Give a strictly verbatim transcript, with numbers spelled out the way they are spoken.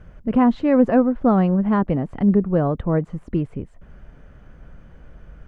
The cashier was overflowing with happiness and goodwill towards his species.